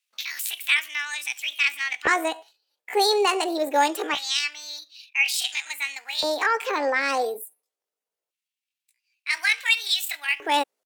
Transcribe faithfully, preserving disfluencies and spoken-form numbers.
you know, six thousand dollars, a three thousand dollars deposit, claimed then that he was going to Miami, or a shipment was on the way, all kind of lies. At one point, he used to work with